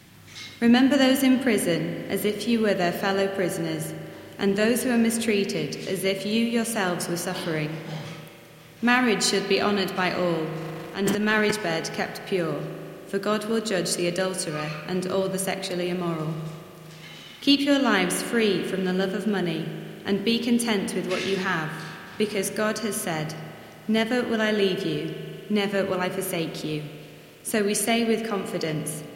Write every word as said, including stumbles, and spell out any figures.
Remember those in prison as if you were their fellow prisoners, and those who are mistreated as if you yourselves were suffering. Marriage should be honoured by all, and the marriage bed kept pure, for God will judge the adulterer and all the sexually immoral. Keep your lives free from the love of money, and be content with what you have, because God has said, "Never will I leave you, never will I forsake you." So we say with confidence,